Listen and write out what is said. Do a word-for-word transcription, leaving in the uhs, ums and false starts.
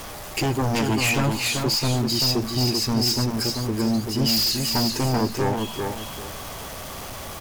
Caroline Richard, soixante-dix-sept mille cinq cent quatre-vingt-dix Fontaine-au-Port.